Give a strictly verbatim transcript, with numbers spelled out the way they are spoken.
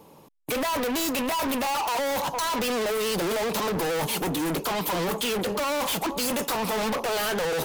Gada gada gada gada oh, I've been married a long time ago. Where did you come from? Where did you go? Where did you come from? Bacolado.